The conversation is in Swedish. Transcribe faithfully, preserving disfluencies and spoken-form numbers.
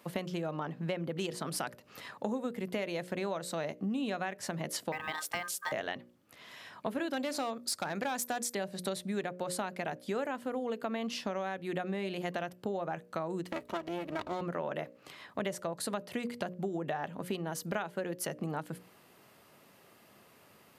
offentliggör man vem det blir som sagt. Och huvudkriteriet för i år så är nya verksamhetsformer i stadsdelen. Och förutom det så ska en bra stadsdel förstås bjuda på saker att göra för olika människor och erbjuda möjligheter att påverka och utveckla det egna området. Och det ska också vara tryggt att bo där och finnas bra förutsättningar för